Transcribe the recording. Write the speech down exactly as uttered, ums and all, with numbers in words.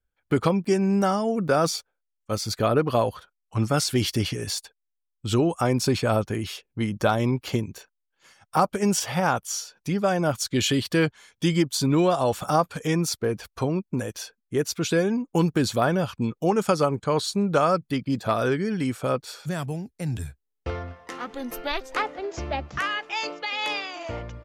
bekommt genau das, was es gerade braucht und was wichtig ist. So einzigartig wie dein Kind. Ab ins Herz, die Weihnachtsgeschichte, die gibt's nur auf abinsbett punkt net. Jetzt bestellen und bis Weihnachten ohne Versandkosten, da digital geliefert. Werbung Ende. Ab ins Bett, ab ins Bett, ab ins Bett.